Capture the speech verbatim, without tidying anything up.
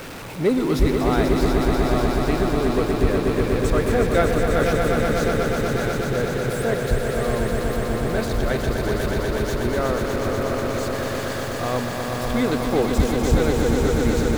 Maybe it was the eyes. Um, they didn't really look at it. So I kind of got the impression that, that in effect, um, the message I took away from it was we are, um, three of the quotes, Seneca, Euripides, and